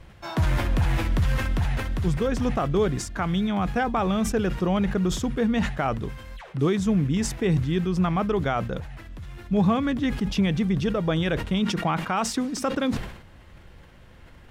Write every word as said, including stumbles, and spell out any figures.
Os dois lutadores caminham até a balança eletrônica do supermercado. Dois zumbis perdidos na madrugada. Muhammad, que tinha dividido a banheira quente com Acácio, está tranquilo.